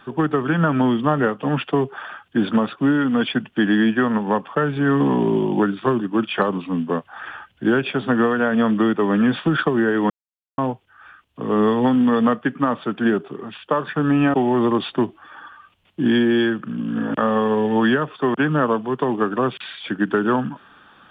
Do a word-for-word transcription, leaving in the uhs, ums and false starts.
В какое-то время мы узнали о том, что из Москвы, значит, переведен в Абхазию Владислав Григорьевич Арзенбах. Я, честно говоря, о нем до этого не слышал, я его не знал. Он на пятнадцать лет старше меня по возрасту. И я в то время работал как раз секретарем